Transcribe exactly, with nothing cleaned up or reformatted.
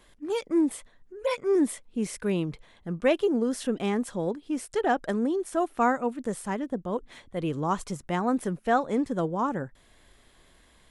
"Mittens! Mittens!" he screamed, and breaking loose from Anne's hold, he stood up and leaned so far over the side of the boat that he lost his balance and fell into the water.